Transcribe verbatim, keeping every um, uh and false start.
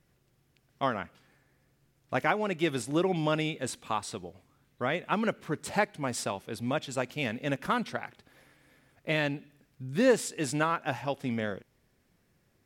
aren't I? Like, I want to give as little money as possible, right? I'm going to protect myself as much as I can in a contract. And this is not a healthy marriage.